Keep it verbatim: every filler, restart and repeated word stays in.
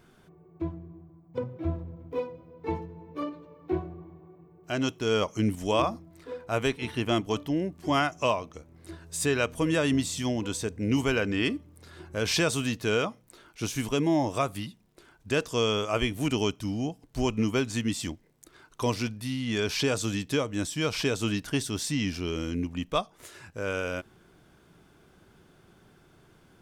Un auteur, une voix, avec écrivain breton point org. C'est la première émission de cette nouvelle année. Euh, chers auditeurs, je suis vraiment ravi d'être euh, avec vous de retour pour de nouvelles émissions. Quand je dis euh, chers auditeurs, bien sûr, chères auditrices aussi, je n'oublie pas. Euh,